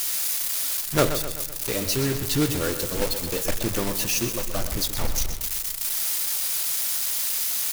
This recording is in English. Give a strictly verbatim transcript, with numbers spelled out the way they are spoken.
Note: the anterior pituitary develops from the ectodermal tissue of Brodk's pouch.